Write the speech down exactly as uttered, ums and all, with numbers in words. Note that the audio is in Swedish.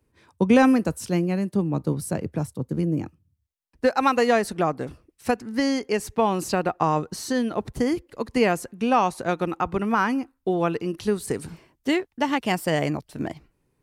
Och glöm inte att slänga din tomma dosa i plaståtervinningen. Du, Amanda, jag är så glad du. För att vi är sponsrade av Synoptik och deras glasögonabonnemang All Inclusive. Du, det här kan jag säga är något för mig.